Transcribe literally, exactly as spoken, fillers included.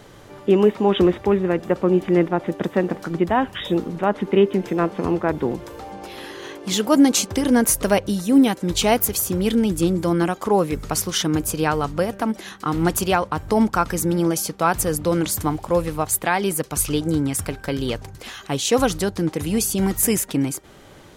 и мы сможем использовать дополнительные двадцать процентов как дедакшн в двадцать третьем финансовом году. Ежегодно четырнадцатого июня отмечается Всемирный день донора крови. Послушаем материал об этом, материал о том, как изменилась ситуация с донорством крови в Австралии за последние несколько лет. А еще вас ждет интервью Симы Цискиной.